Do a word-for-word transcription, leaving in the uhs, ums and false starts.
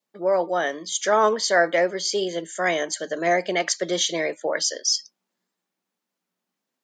World One, Strong served overseas in France with American Expeditionary Forces.